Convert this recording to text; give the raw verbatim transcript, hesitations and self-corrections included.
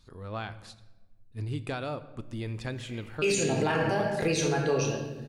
relaxed, and he got up with the intention of hurting. És una planta rizomatosa.